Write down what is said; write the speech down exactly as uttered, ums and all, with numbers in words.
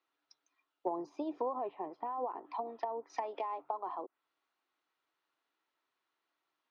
黃師傅去長沙灣通州西街幫個後